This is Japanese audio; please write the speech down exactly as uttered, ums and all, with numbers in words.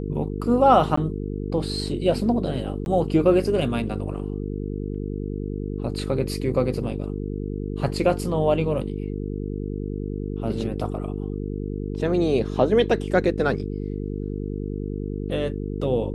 僕は半年、いや、そんなことないな。もうきゅうかげつぐらい前になるのかな。はちかげつ、きゅうかげつまえかな。はちがつの終わり頃に始めたから。ちなみに、始めたきっかけって何？えー、っと、